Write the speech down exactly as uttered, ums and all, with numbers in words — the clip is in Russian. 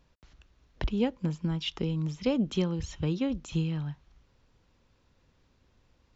приятно знать что я не зря делаю свое дело